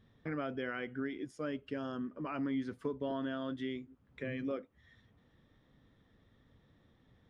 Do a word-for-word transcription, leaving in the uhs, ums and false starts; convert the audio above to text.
about there, I agree. It's like um, I'm going to use a football analogy. Okay, look,